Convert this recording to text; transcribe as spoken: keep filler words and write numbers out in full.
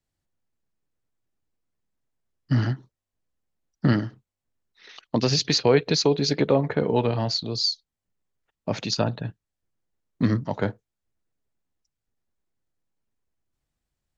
Mhm. Mhm. Und das ist bis heute so, dieser Gedanke, oder hast du das auf die Seite? Mhm, okay.